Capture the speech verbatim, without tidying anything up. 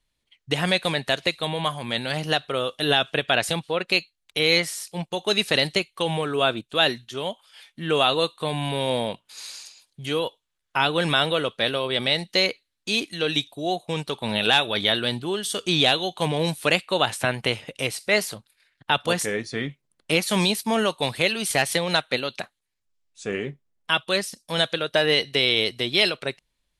Déjame comentarte cómo más o menos es la, pro- la preparación porque es un poco diferente como lo habitual. Yo lo hago como yo hago el mango, lo pelo obviamente y lo licúo junto con el agua, ya lo endulzo y hago como un fresco bastante espeso. Ah, Ok, pues sí, eso mismo lo congelo y se hace una pelota. sí. Ah, pues una pelota de, de, de hielo prácticamente.